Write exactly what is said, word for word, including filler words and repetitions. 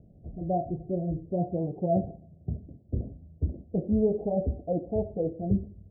about the special request. If you request a PulseStation